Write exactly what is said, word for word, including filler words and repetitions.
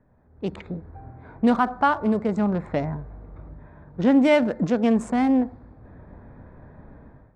écrit. Ne rate pas une occasion de le faire. Geneviève Jurgensen